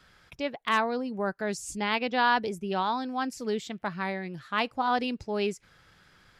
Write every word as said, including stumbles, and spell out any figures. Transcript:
Active hourly workers, Snagajob is the all-in-one solution for hiring high-quality employees